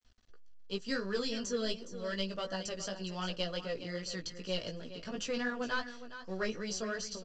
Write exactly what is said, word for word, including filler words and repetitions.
if you're really into like learning about that type of stuff and you want to get like a, your certificate and like become a trainer or whatnot, great resource to